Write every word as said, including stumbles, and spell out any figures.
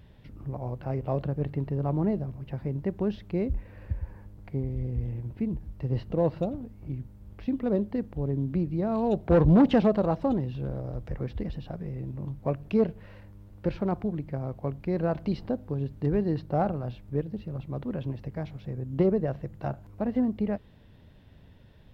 La otra, la otra vertiente de la moneda, mucha gente pues que, que, en fin, te destroza y simplemente por envidia o por muchas otras razones, uh, pero esto ya se sabe, ¿no? Cualquier persona pública, cualquier artista, pues debe de estar a las verdes y a las maduras, en este caso, se debe de aceptar. Parece mentira.